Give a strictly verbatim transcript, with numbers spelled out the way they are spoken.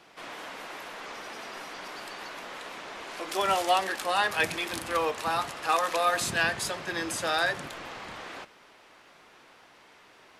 If I'm going on a longer climb, I can even throw a power bar, snack, something inside.